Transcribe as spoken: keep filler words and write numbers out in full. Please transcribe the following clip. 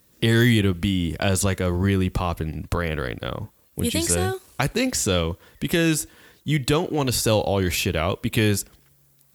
area to be as like a really poppin' brand right now. You, you think say? so? I think so, because you don't want to sell all your shit out, because